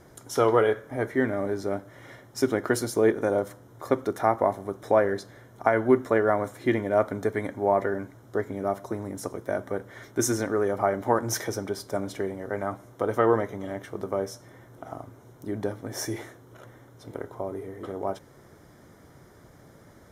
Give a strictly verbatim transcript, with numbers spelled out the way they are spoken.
So what I have here now is uh, simply a Christmas light that I've clipped the top off of with pliers. I would play around with heating it up and dipping it in water and breaking it off cleanly and stuff like that, but this isn't really of high importance because I'm just demonstrating it right now. But if I were making an actual device, um, you'd definitely see some better quality here. You gotta watch.